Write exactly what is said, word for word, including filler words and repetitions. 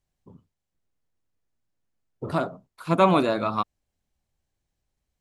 ख, खत्म हो जाएगा हाँ।